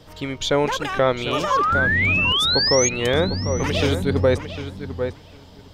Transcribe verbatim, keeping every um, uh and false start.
takimi przełącznikami. Spokojnie. Spokojnie. Myślę, że tu chyba jest. Myślę, że tu chyba jest.